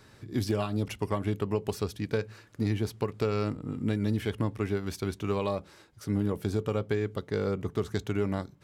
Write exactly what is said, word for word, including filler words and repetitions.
i vzdělání a předpokládám, že to bylo poselství té knihy, že sport není všechno, protože vy jste vystudovala, jak jsem měl, fyzioterapii, pak doktorské studium na